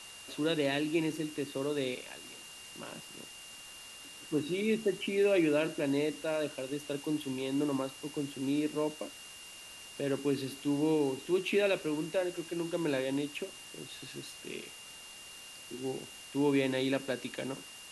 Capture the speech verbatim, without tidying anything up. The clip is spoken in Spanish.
basura de alguien es el tesoro de alguien más, ¿no? Pues sí, está chido ayudar al planeta, dejar de estar consumiendo nomás por consumir ropa. Pero pues estuvo, estuvo chida la pregunta, creo que nunca me la habían hecho. Entonces, este, estuvo, estuvo bien ahí la plática, ¿no?